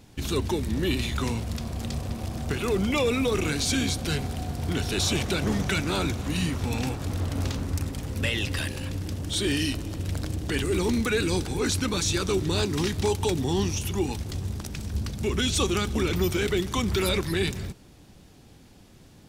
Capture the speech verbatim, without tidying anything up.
Hizo conmigo. Pero no lo resisten. Necesitan un canal vivo. Belkan. Sí, pero el hombre lobo es demasiado humano y poco monstruo. Por eso Drácula no debe encontrarme.